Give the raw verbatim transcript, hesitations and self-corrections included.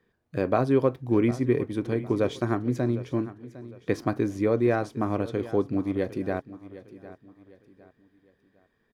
بعضی اوقات گریزی به اپیزودهای گذشته هم میزنیم چون قسمت زیادی از مهارت‌های خود مدیریتی در